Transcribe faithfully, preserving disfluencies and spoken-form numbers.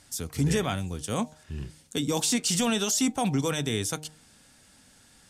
굉장히 네. 많은 거죠. 음. 그러니까 역시 기존에도 수입한 물건에 대해서